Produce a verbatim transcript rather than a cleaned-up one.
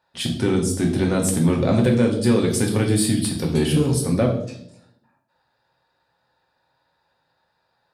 четырнадцатый, тринадцатый, может... А мы тогда делали, кстати, в Radio City тогда еще был стендап.